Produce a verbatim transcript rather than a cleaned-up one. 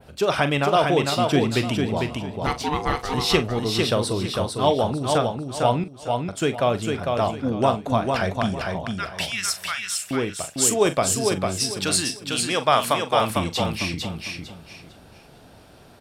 就还没拿到货期就已经被订光，被订光，现货都是销售一销售，然后网络上网络上黄最高已经喊到五万块台币台币啊。数位版数位版数位版是什么？就是就是没有办法放光碟进去进去。